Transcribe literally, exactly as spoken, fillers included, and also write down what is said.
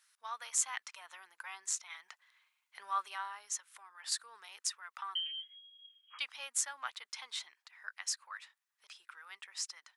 While they sat together in the grandstand, and while the eyes of former schoolmates were upon them, she paid so much attention to her escort that he grew interested.